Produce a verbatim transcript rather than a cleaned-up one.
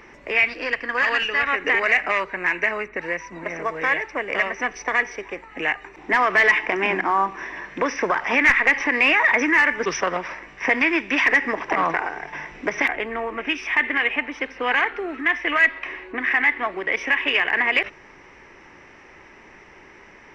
يعني ايه؟ لكن الولاء الولاء اه كان عندها هوايه الرسم بس بطلت ولا ايه؟ بس ما بتشتغلش كده. لا نوى بلح كمان. اه بصوا بقى هنا حاجات فنيه عايزين نعرض بالصدف فننت بيه حاجات مختلفه. أوه. بس انه ما فيش حد ما بيحبش اكسسوارات وفي نفس الوقت من خامات موجوده. اشرحي يلا. انا هلف